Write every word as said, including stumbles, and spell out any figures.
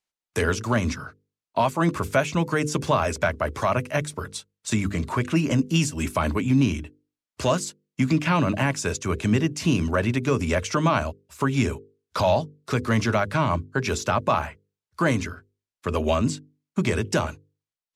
There's Grainger, offering professional-grade supplies backed by product experts so you can quickly and easily find what you need. Plus, you can count on access to a committed team ready to go the extra mile for you. Call, click Grainger dot com, or just stop by. Grainger, for the ones who get it done.